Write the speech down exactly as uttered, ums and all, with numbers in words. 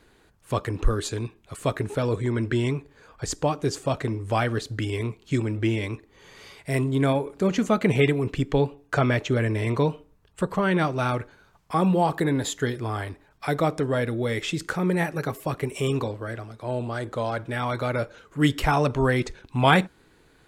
fucking person, a fucking fellow human being. I spot this fucking virus being, human being. And, you know, don't you fucking hate it when people come at you at an angle? For crying out loud, I'm walking in a straight line. I got the right of way. She's coming at like a fucking angle, right? I'm like, oh my God, now I gotta recalibrate my